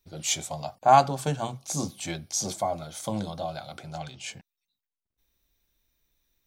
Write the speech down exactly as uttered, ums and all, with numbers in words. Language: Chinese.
一个区分了，大家都非常自觉自发的分流到两个频道里去。